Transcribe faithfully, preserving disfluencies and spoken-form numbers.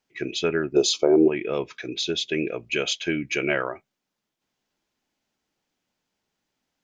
Consider this family of consisting of just two genera.